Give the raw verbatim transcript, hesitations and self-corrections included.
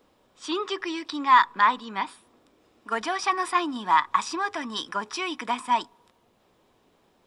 新宿行きが参ります。ご乗車の際には足元にご注意ください。